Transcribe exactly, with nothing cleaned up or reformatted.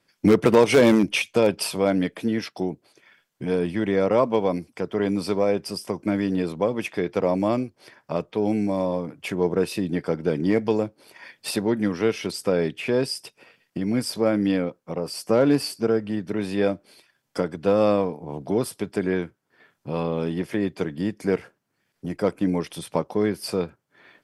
Мы продолжаем читать с вами книжку Юрия Арабова, которая называется «Столкновение с бабочкой». Это роман о том, чего в России никогда не было. Сегодня уже шестая часть, и мы с вами расстались, дорогие друзья, когда в госпитале ефрейтор Гитлер никак не может успокоиться,